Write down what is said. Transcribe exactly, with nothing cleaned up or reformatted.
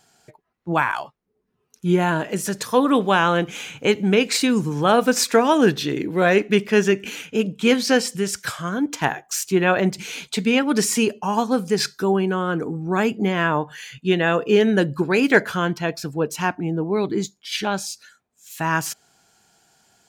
wow. Yeah, it's a total wow. And it makes you love astrology, right? Because it, it gives us this context, you know, and to be able to see all of this going on right now, you know, in the greater context of what's happening in the world is just fascinating.